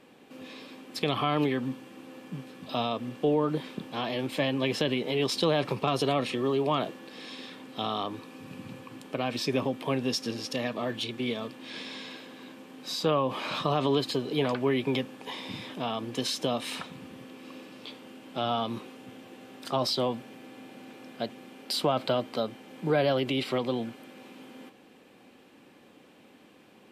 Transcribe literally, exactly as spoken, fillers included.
It's going to harm your uh, board uh, and fan, like I said, and you'll still have composite out if you really want it. Um, but obviously the whole point of this is to have R G B out. So I'll have a list of, you know, where you can get um, this stuff. Um, also, I swapped out the red L E D for a little